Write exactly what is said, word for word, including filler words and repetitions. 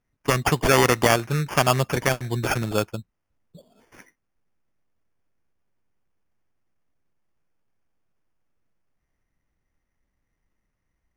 Yani çok güzel yere geldin. Sen anlatırken bunu düşündüm zaten.